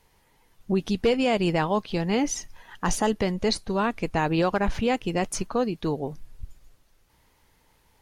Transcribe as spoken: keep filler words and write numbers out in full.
Wikipediari dagokionez, azalpen testuak eta biografiak idatziko ditugu.